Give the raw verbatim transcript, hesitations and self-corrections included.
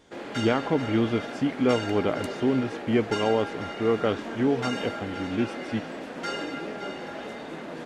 Jakob Joseph Ziegler wurde als Sohn des Bierbrauers und Bürgers Johann Evangelist Ziegler